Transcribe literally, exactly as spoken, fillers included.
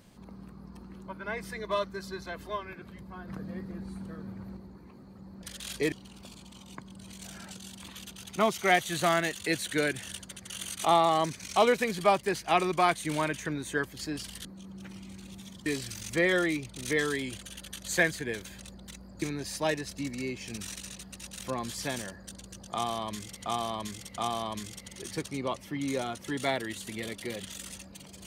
But the nice thing about this is I've flown it a few times and it is sturdy. It no scratches on it. It's good. Um, other things about this, out of the box, you want to trim the surfaces. It is very, very sensitive. Even the slightest deviation from center. Um, um, um, it took me about three, uh, three batteries to get it good.